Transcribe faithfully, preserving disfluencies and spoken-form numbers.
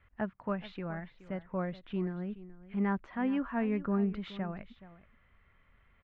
"Of course you are," said Horace genially, "and I'll tell you how you're going to show it.